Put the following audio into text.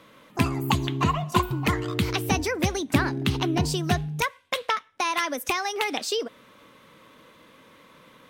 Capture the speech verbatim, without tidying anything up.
Well, said you better just not. I said you're really dumb. And then she looked up and thought that I was telling her that she was...